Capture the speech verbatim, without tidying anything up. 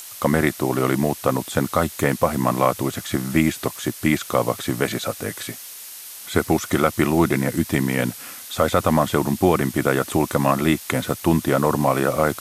vaikka merituuli oli muuttanut sen kaikkein pahimmanlaatuiseksi viistoksi piiskaavaksi vesisateeksi. Se puski läpi luiden ja ytimien, sai sataman seudun puodinpitäjät sulkemaan liikkeensä tuntia normaalia aikaa